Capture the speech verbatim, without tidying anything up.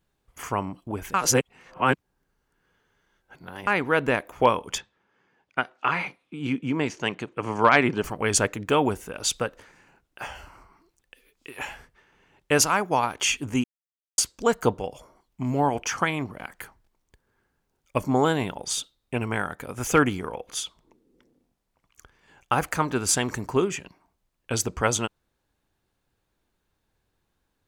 from within. I read that quote. I, I you, you may think of a variety of different ways I could go with this, but as I watch the inexplicable moral train wreck of millennials in America, the thirty-year-olds, I've come to the same conclusion as the president.